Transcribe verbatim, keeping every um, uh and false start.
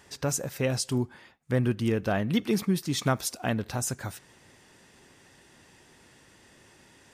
Das erfährst du, wenn du dir dein Lieblingsmüsli schnappst, eine Tasse Kaffee